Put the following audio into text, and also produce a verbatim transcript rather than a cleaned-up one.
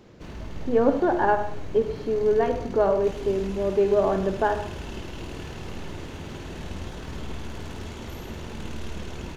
He also asked if she would like to go out with him while they were on the bus.